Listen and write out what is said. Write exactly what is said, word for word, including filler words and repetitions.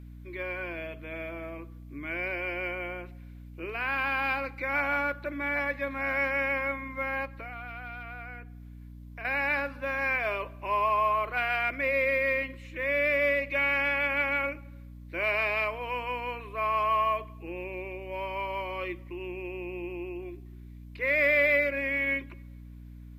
Gadal mes lelket megy nem vetett, ezzel a reménységgel te hozzad, ó ajtunk. Kérünk